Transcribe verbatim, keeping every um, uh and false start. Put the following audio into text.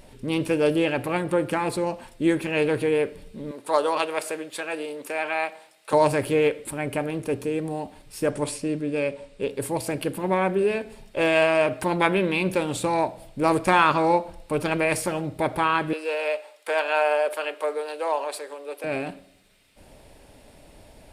niente da dire, però in quel caso io credo che qualora dovesse vincere l'Inter, cosa che francamente temo sia possibile e, e forse anche probabile, eh, probabilmente, non so, Lautaro potrebbe essere un papabile per, per il pallone d'oro, secondo te?